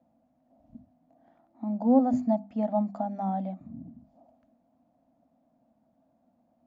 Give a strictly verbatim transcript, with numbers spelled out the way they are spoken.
голос на первом канале